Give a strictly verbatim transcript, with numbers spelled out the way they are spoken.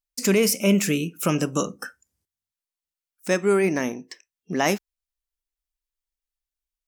Today's entry from the book. February ninth. Life